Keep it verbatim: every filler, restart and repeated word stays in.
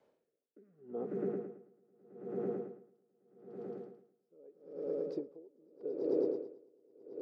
So it's important that